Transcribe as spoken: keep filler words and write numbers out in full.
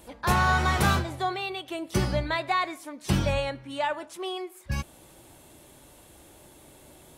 Uh, my mom is Dominican, Cuban, my dad is from Chile and P R, which means